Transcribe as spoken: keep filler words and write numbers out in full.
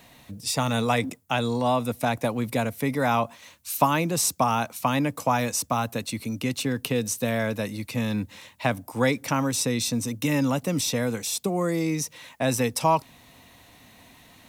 Shauna, like, I love the fact that we've got to figure out, find a spot, find a quiet spot that you can get your kids there, that you can have great conversations. Again, let them share their stories as they talk.